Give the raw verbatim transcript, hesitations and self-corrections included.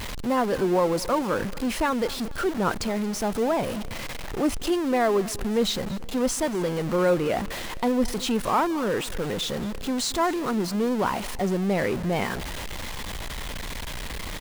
Now that the war was over, he found that he could not tear himself away. With King Merowig's permission, he was settling in Barodia, and with the Chief Armorer's permission, he was starting on his new life as a married man.